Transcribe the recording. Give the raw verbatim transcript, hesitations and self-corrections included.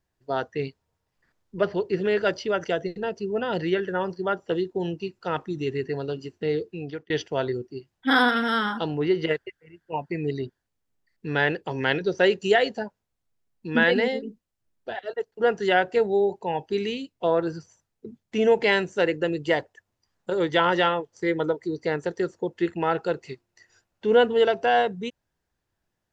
बातें। बस वो इसमें एक अच्छी बात क्या थी ना कि वो ना रिजल्ट अनाउंस के बाद सभी को उनकी कॉपी दे देते, मतलब जितने जो टेस्ट वाली होती है। हाँ हाँ। अब मुझे जैसे मेरी कॉपी मिली, मैंने अब मैंने तो सही किया ही था। मैंने बिल्कुल। पहले तुरंत जाके वो कॉपी ली और तीनों के आंसर एकदम एग्जैक्ट, जहां जहां से मतलब कि उसके आंसर थे उसको ट्रिक मार करके तुरंत मुझे लगता है बीस